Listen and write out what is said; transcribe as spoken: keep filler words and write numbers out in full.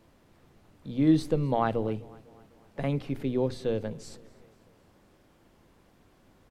Use them mightily. Thank you for your servants.